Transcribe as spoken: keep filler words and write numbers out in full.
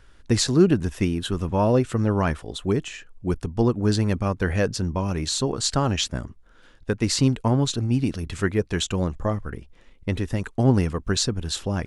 They saluted the thieves with a volley from their rifles, which, with the bullet whizzing about their heads and bodies, so astonished them that they seemed almost immediately to forget their stolen property and to think only of a precipitous flight.